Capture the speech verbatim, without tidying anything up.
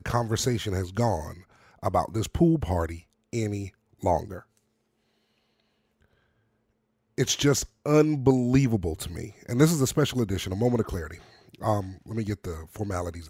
conversation has gone about this pool party any longer. It's just unbelievable to me. And this is a special edition, a moment of clarity. Um, let me get the formalities